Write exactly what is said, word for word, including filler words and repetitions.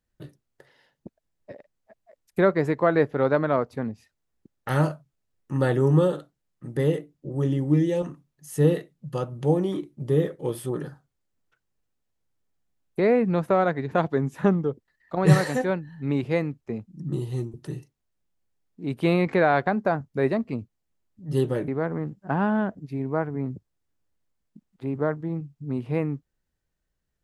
Creo que sé cuál es, pero dame las opciones. A. Maluma. B. Willy William. C. Bad Bunny. D. Ozuna. ¿Qué? No estaba la que yo estaba pensando. ¿Cómo se llama la canción? Mi gente. Mi gente. ¿Y quién es el que la canta? ¿De Yankee? J J Balvin. Balvin. Ah, J Balvin. J Balvin, mi gente.